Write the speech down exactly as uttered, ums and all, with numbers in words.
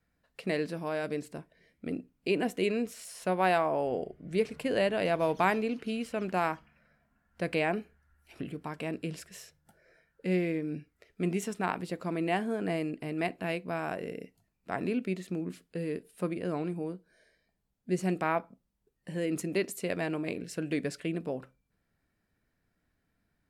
knalde til højre og venstre. Men inderst inden, så var jeg jo virkelig ked af det, og jeg var jo bare en lille pige, som der, der gerne, jeg ville jo bare gerne elskes. Øh, men lige så snart, hvis jeg kom i nærheden af en, af en mand, der ikke var, øh, var en lille bitte smule øh, forvirret oven i hovedet, hvis han bare havde en tendens til at være normal, så løb jeg skrigende bort.